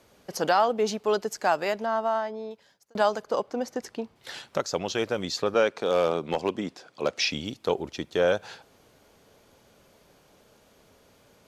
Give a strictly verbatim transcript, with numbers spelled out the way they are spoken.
Co dál? Běží politická vyjednávání? Jste dál takto optimistický? Tak samozřejmě ten výsledek eh, mohl být lepší, to určitě.